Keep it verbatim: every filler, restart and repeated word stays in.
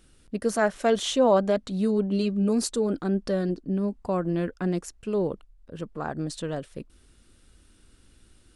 because I felt sure that you would leave no stone unturned, no corner unexplored, replied Mister Elphick.